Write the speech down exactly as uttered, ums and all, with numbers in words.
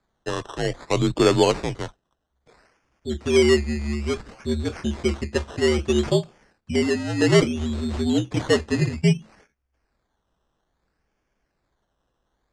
Après, on fera d'autres collaborations, quoi. Et puis, euh, je veux dire que c'est super très intéressant, mais maintenant, je ne sais pas